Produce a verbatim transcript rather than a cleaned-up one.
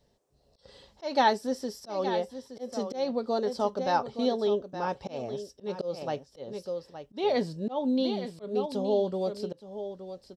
Hey guys, this is Sonia, hey guys, this is and Sonia. Today we're going to and talk about healing talk about my past, healing and it goes past. like this. And it goes like there this. is no need for me no to hold on to the to hold on to